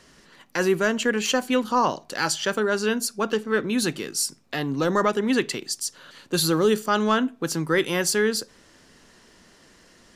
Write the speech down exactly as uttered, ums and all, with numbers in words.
as we venture to Sheffield Hall to ask Sheffield residents what their favorite music is and learn more about their music tastes. This was a really fun one with some great answers.